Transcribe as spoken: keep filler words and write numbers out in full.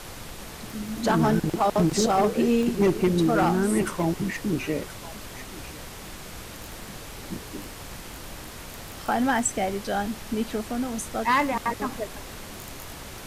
جهان پادشاهی تو راست. خاموش میشه. خانم عسکری جان میکروفون استاد. بله